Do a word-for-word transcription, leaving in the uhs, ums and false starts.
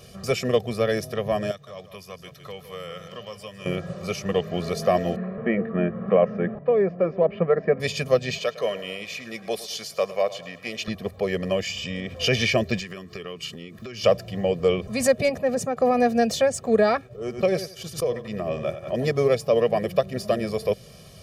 W zeszłym roku zarejestrowany jako auto zabytkowe, prowadzony w zeszłym roku ze Stanów. Piękny klasyk. To jest ta słabsza wersja, dwieście dwadzieścia koni, silnik Boss trzysta dwa, czyli pięć litrów pojemności, sześćdziesiąty dziewiąty rocznik, dość rzadki model. Widzę piękne, wysmakowane wnętrze, skóra. To jest wszystko oryginalne. On nie był restaurowany, w takim stanie został